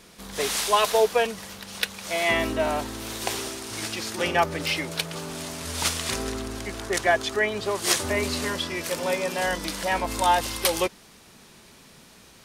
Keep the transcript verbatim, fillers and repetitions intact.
They flop open, and uh, you just lean up and shoot. They've got screens over your face here, so you can lay in there and be camouflaged, still look